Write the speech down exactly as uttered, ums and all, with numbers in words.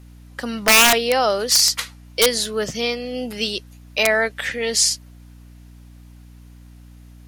Cambayos is within the Aracruz